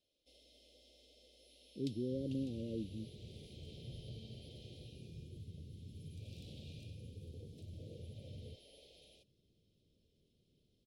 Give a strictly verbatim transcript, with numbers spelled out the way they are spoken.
ejò wá mọ́ ara igi.